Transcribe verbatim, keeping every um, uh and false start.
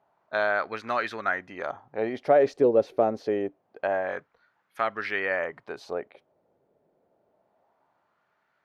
uh, was not his own idea. Uh, he's trying to steal this fancy uh, Fabergé egg that's like